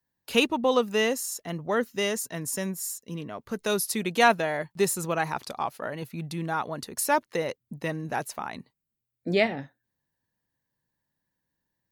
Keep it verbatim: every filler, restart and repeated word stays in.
capable of this and worth this. And since, you know, put those two together, this is what I have to offer. And if you do not want to accept it, then that's fine. Yeah.